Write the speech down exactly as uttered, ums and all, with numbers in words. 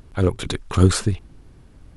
I looked at it closely.